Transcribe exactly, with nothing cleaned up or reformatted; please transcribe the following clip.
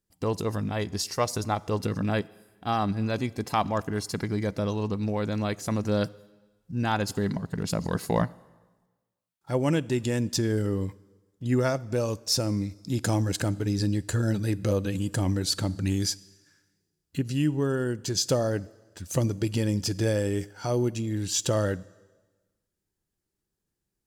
built overnight. This trust is not built overnight. Um, and I think the top marketers typically get that a little bit more than like some of the not as great marketers I've worked for. I want to dig into, you have built some e-commerce companies and you're currently building e-commerce companies. If you were to start from the beginning today, how would you start